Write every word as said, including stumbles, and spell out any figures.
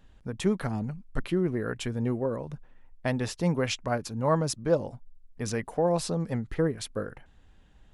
The toucan, peculiar to the New World, and distinguished by its enormous bill, is a quarrelsome, imperious bird.